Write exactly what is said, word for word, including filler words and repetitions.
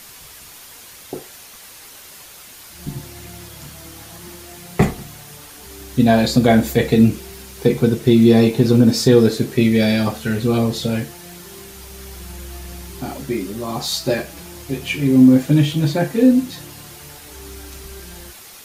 You know, it's not going thick and thick with the P V A because I'm going to seal this with P V A after as well, so that'll be the last step, literally when we're finished in a second.